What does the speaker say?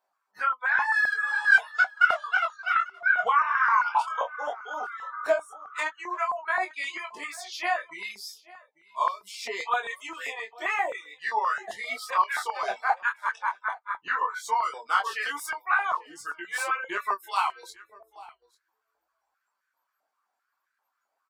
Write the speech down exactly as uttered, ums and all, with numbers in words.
come back. Wow. Because if you don't make it, you're a piece of shit. Piece of shit. But if you hit it big, you are a piece of soil. You are soil, not shit. Producing flowers. You produce you know some different flowers. Different flowers.